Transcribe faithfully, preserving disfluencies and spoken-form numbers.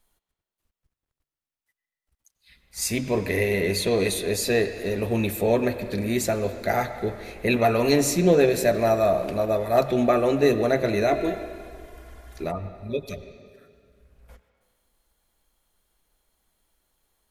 Sí, porque eso, eso ese, eh, los uniformes que utilizan, los cascos, el balón en sí no debe ser nada, nada barato, un balón de buena calidad, pues, la pelota.